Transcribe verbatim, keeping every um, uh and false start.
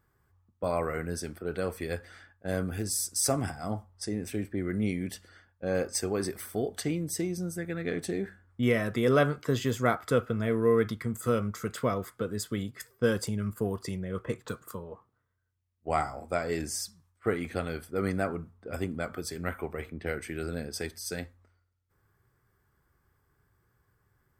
bar owners in Philadelphia, um, has somehow seen it through to be renewed uh, to, what is it, fourteen seasons they're going to go to? Yeah, the eleventh has just wrapped up and they were already confirmed for twelfth, but this week, thirteen and fourteen, they were picked up for. Wow, that is pretty kind of... I mean, that would... I think that puts it in record-breaking territory, doesn't it? It's safe to say.